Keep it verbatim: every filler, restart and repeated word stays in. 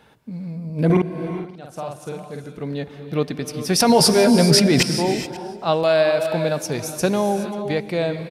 nemluvím o nadsázce, jak by pro mě bylo typický. Což samo o sobě nemusí být chybou, ale v kombinaci s cenou, věkem,